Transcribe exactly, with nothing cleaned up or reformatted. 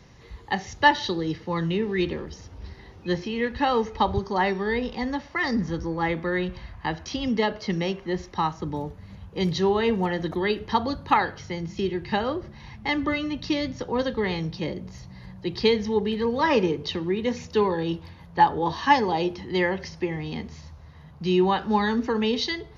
especially for new readers. The Cedar Cove Public Library and the Friends of the Library have teamed up to make this possible. Enjoy one of the great public parks in Cedar Cove and bring the kids or the grandkids. The kids will be delighted to read a story that will highlight their experience. Do you want more information?